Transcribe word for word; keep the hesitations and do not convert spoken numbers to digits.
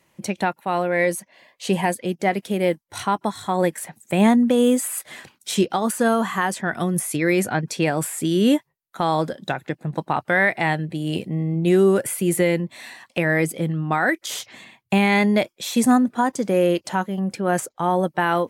TikTok followers. She has a dedicated Popaholics fan base. She also has her own series on T L C called Doctor Pimple Popper, and the new season airs in March. And she's on the pod today talking to us all about